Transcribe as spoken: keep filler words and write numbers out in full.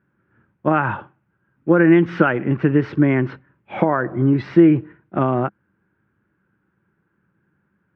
Wow, what an insight into this man's heart. And you see uh,